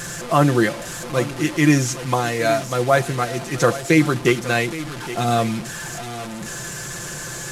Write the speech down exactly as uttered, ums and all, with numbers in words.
unreal. Like it, it is my uh, my wife and my it, it's our favorite date night. Um,